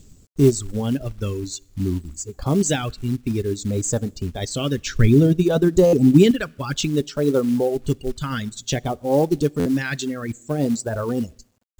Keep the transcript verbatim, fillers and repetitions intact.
is one of those movies. It comes out in theaters May seventeenth. I saw the trailer the other day, and we ended up watching the trailer multiple times to check out all the different imaginary friends that are in it.